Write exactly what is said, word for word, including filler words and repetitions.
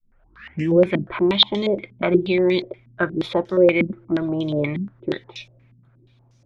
He was a passionate adherent of the separated Armenian Church.